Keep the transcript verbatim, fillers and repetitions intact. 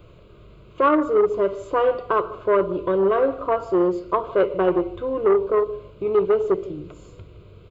Thousands have signed up for the online courses offered by the two local universities.